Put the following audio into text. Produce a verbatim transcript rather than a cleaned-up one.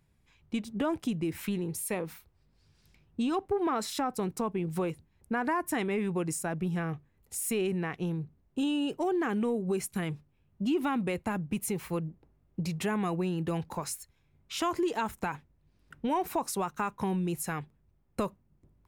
The donkey dey feel himself. He open mouth shout on top him voice. Na that time everybody sabi am say na him. Him owner no waste time. Give am better beating for the drama wey he don cause. Shortly after, one fox waka come meet am, talk